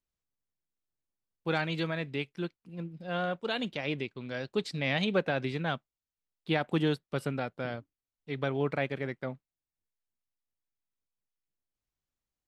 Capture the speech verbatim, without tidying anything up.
पुरानी जो मैंने देख लो, अ, पुरानी क्या ही देखूंगा, कुछ नया ही बता दीजिए ना आप, कि आपको जो पसंद आता है। एक बार वो ट्राई करके देखता हूँ।